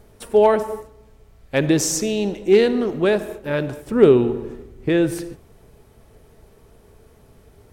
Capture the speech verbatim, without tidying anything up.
forth and is seen in, with, and through his